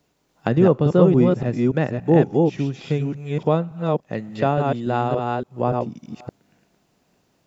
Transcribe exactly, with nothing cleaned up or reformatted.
I knew a person who has met both Choo Keng Kwang and Jah Lelawati.